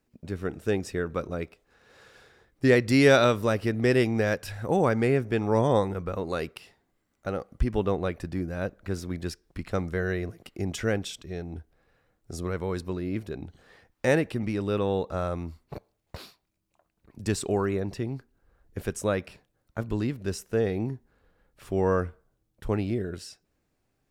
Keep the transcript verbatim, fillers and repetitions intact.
different things here, but like the idea of like admitting that, oh, I may have been wrong about like, I don't, people don't like to do that because we just become very like entrenched in, this is what I've always believed. And, and it can be a little um, disorienting if it's like, I've believed this thing for twenty years